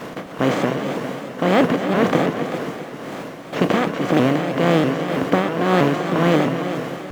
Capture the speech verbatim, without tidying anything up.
I said. I opened my eyes. She catches me in her gaze, dark eyes smiling.